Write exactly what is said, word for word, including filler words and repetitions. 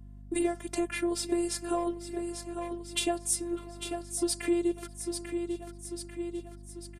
The architectural space called space called Shiatsu was created was created was created was created